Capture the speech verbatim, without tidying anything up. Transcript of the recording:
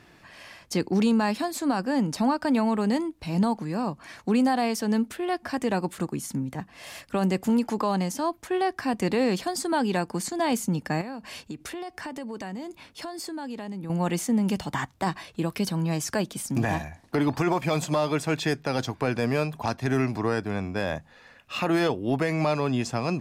즉 우리말 현수막은 정확한 영어로는 배너고요. 우리나라에서는 플래카드라고 부르고 있습니다. 그런데 국립국어원에서 플래카드를 현수막이라고 순화했으니까요. 이 플래카드보다는 현수막이라는 용어를 쓰는 게 더 낫다. 이렇게 정리할 수가 있겠습니다. 네. 그리고 불법 현수막을 설치했다가 적발되면 과태료를 물어야 되는데 하루에 오백만 원 이상은